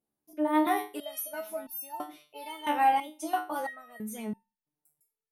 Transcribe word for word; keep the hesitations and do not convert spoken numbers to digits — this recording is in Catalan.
plana i la seva funció era de garatge o de magatzem.